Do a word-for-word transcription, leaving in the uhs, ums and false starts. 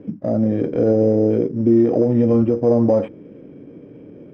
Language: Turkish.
Yani e, bir on yıl önce falan baş